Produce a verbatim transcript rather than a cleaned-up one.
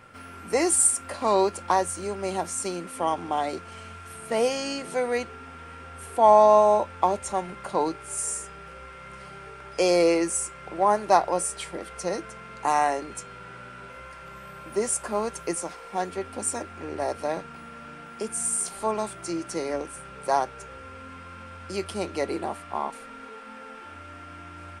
This coat, as you may have seen from my favorite fall autumn coats, is one that was thrifted, and this coat is one hundred percent leather. It's full of details that you can't get enough of.